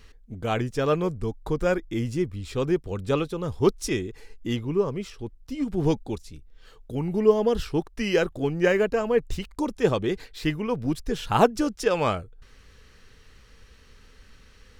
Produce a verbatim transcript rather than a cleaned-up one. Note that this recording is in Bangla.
গাড়ি চালানোর দক্ষতার এই যে বিশদে পর্যালোচনা হচ্ছে, এগুলো আমি সত্যিই উপভোগ করছি। কোনগুলো আমার শক্তি আর কোন জায়গাটা আমায় ঠিক করতে হবে সেগুলো বুঝতে সাহায্য হচ্ছে আমার।